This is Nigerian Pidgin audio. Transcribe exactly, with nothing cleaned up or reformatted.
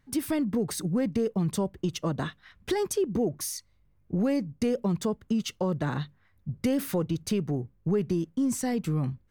different books wey dey on top each other. Plenty books wey dey on top each other dey for the table wey dey inside room.